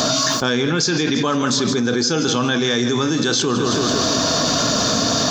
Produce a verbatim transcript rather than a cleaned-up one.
university departments இப்போ இந்த result சொன்னேன் இல்லையா, இது வந்து ஜஸ்ட் ஒரு